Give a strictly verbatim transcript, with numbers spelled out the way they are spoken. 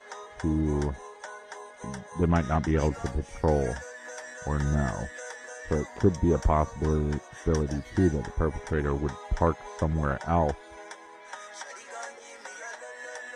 who they might not be able to patrol or know. So it could be a possibility too that the perpetrator would park somewhere else